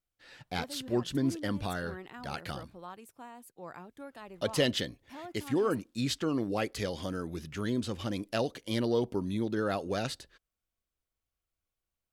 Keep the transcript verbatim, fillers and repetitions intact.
at sportsmans empire dot com. Attention, if you're an eastern whitetail hunter with dreams of hunting elk, antelope, or mule deer out west,